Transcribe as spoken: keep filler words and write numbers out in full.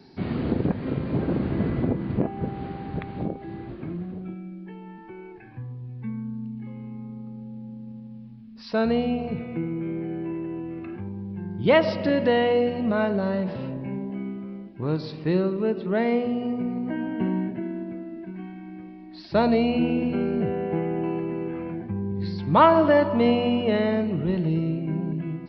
Sunny, yesterday my life was filled with rain. Sunny, you smiled at me and really